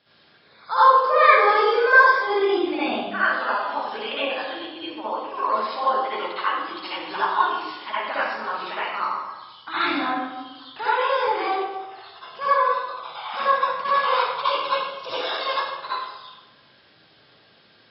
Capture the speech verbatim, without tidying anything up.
Oh, Grandma, you must believe me. How could I possibly ever believe you, Boy? You're a spoiled little cunt who tends lies and doesn't love you back up. I know. Come here, then. Come on. Come on. Come on.